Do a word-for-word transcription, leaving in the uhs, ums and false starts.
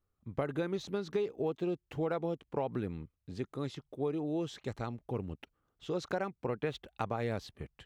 بڈگٲمِس منٛز گٔے اوترٕ تھوڑا بہت پرابلِم زِ کٲنٛسہِ کورِ اوس کیٚتھام کوٚرمُت سۄ ٲس کران پروٹیسٹ اَبایَہس پٮ۪ٹھ